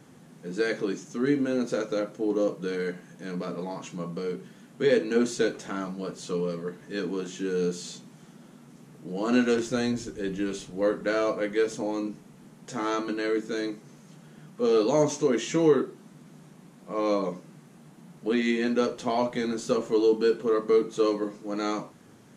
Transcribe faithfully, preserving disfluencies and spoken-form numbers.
exactly three minutes after I pulled up there and about to launch my boat. We had no set time whatsoever. It was just one of those things. It just worked out, I guess, on time and everything. But long story short, uh, we ended up talking and stuff for a little bit, put our boats over, went out.